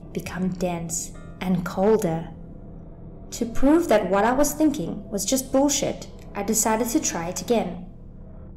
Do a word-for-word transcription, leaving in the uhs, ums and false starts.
become dense and colder. To prove that what I was thinking was just bullshit, I decided to try it again.